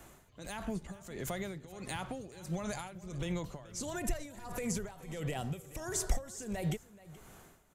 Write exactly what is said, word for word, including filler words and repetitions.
An apple is perfect. If I get a golden apple, it's one of the items of the bingo card. So let me tell you how things are about to go down. The first person that gets